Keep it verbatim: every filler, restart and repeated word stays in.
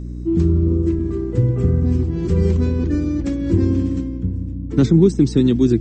Нашим гостем сегодня будет